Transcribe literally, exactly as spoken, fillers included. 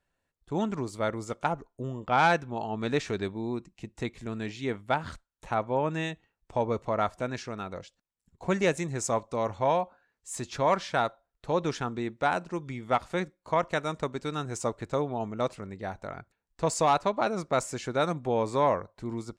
تو اون روز و روز قبل اونقدر معامله شده بود که تکنولوژی وقت توان پا به پا رفتنش رو نداشت. کلی از این حسابدارها سه چهار شب تا دوشنبه بعد رو بیوقفه کار کردن تا بتونن حساب کتاب و معاملات رو نگه دارن. تا ساعتها بعد از بسته شدن بازار تو روز